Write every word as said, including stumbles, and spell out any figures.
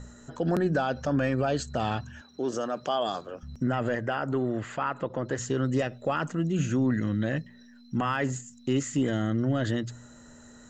A comunidade também vai estar usando a palavra. Na verdade, o fato aconteceu no dia quatro de julho, né? Mas esse ano a gente